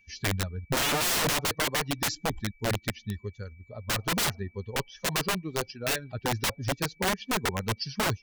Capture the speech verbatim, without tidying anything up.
z tej nawet. Trzeba wyprowadzić dysputy politycznej chociażby, a bardzo ważnej, bo to od samorządu zaczynając, a to jest dla życia społecznego, a dla przyszłości.